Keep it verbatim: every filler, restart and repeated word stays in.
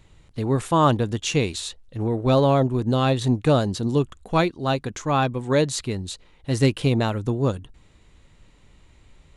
They were fond of the chase, and were well armed with knives and guns, and looked quite like a tribe of redskins as they came out of the wood.